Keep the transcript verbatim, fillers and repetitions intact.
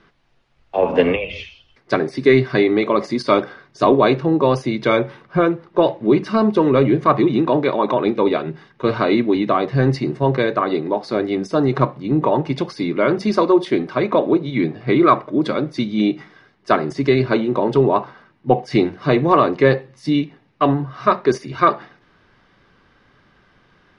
of the niche. 澤連斯基係美國歷史上首位通過視像向國會參眾兩院發表演講嘅外國領導人。佢喺會議大廳前方嘅大螢幕上現身，以及演講結束時兩次受到全體國會議員起立鼓掌致意。澤連斯基喺演講中話：目前係烏克蘭嘅至暗黑嘅時刻。